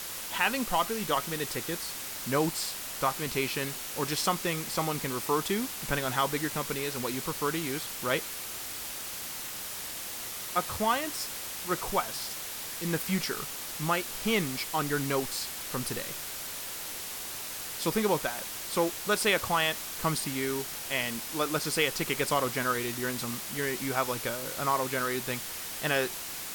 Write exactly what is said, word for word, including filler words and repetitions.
having properly documented tickets, notes, documentation, or just something someone can refer to, depending on how big your company is and what you prefer to use, right? A client's request in the future might hinge on your notes from today. So think about that. So let's say a client comes to you, and let, let's just say a ticket gets auto-generated. You're in some, you're, you have like a, an auto-generated thing, and a